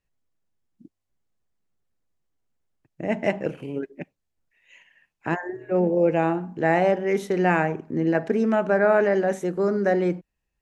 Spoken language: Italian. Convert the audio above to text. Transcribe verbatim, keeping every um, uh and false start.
R. Allora, la R ce l'hai nella prima parola e la seconda lettera.